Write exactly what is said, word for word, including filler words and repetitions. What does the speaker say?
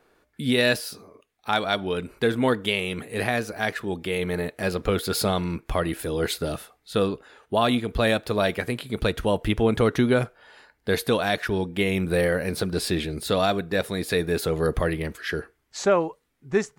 Yes, I, I would. There's more game. It has actual game in it as opposed to some party filler stuff. So while you can play up to like, I think you can play twelve people in Tortuga, there's still actual game there and some decisions. So I would definitely say this over a party game for sure. So this